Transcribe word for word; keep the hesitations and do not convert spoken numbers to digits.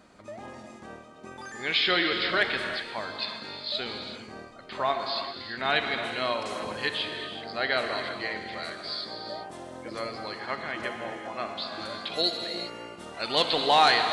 I'm gonna show you a trick in this part soon. I promise you. You're not even gonna know what hit you, because I got it off of GameFAQs. Because I was like, how can I get more one-ups? And then it told me I'd love to lie and